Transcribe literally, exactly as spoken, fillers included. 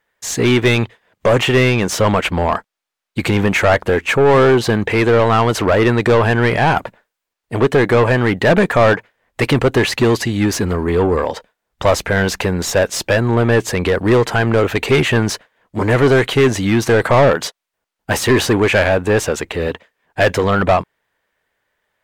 saving, budgeting, and so much more. You can even track their chores and pay their allowance right in the GoHenry app. And with their GoHenry debit card, they can put their skills to use in the real world. Plus, parents can set spend limits and get real-time notifications whenever their kids use their cards. I seriously wish I had this as a kid. I had to learn about